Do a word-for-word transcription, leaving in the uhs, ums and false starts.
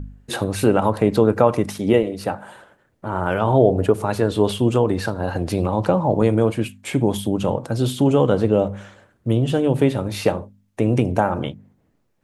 城市，然后可以坐个高铁体验一下啊。然后我们就发现说苏州离上海很近，然后刚好我也没有去去过苏州，但是苏州的这个名声又非常响，鼎鼎大名。